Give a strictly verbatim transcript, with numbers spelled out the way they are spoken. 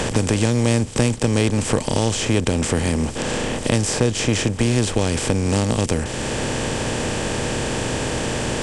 Then the young man thanked the maiden for all she had done for him, and said she should be his wife and none other.